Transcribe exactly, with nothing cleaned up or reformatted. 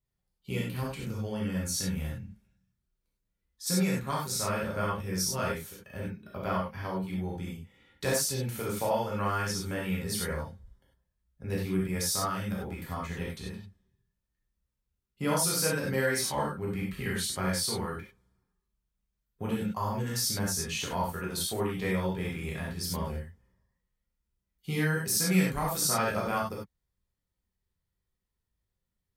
he encountered the holy man Simeon. Simeon prophesied about his life and about how he will be destined for the fall and rise of many in Israel, and that he would be a sign that will be contradicted. He also said that Mary's heart would be pierced by a sword. What an ominous message to offer to this forty-day-old baby and his mother. Here, Simeon prophesied about the